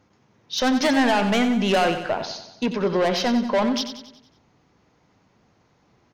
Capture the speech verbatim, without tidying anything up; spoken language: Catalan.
Són generalment dioiques i produeixen cons.